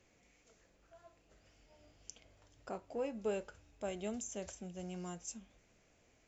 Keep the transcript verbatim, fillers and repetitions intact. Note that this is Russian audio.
какой бэк пойдем сексом заниматься